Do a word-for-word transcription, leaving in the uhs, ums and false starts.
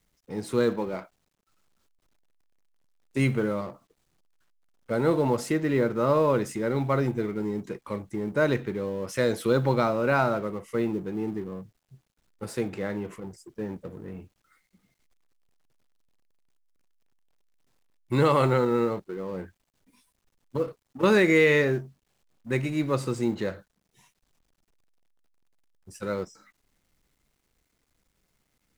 en su época. Sí, pero ganó como siete Libertadores y ganó un par de intercontinentales, pero, o sea, en su época dorada, cuando fue Independiente, con, no sé en qué año fue, en el setenta por ahí. No, no, no, no, pero bueno. ¿Vos, vos de qué, de qué equipo sos hincha? De Zaragoza.